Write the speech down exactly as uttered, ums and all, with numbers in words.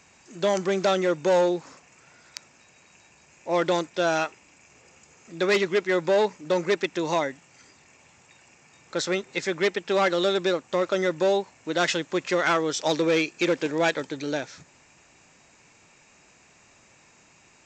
don't bring down your bow, or don't uh, the way you grip your bow, don't grip it too hard, because when if you grip it too hard, a little bit of torque on your bow would actually put your arrows all the way either to the right or to the left.